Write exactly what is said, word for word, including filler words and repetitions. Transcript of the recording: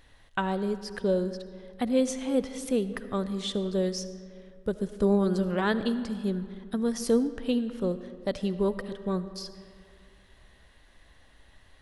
Eyelids closed, and his head sank on his shoulders, but the thorns ran into him and were so painful that he woke at once.